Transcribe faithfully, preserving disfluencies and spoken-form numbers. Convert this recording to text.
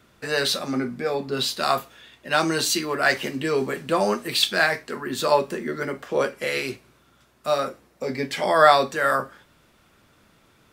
this, I'm going to build this stuff, and I'm going to see what I can do. But don't expect the result that you're going to put a, a, a guitar out there